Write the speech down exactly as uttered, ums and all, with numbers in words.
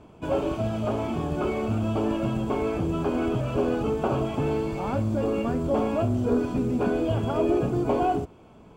A Saint Michael Club says he